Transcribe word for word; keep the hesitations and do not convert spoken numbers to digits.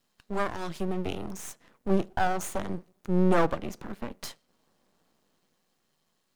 We're all human beings. We all sin. Nobody's perfect.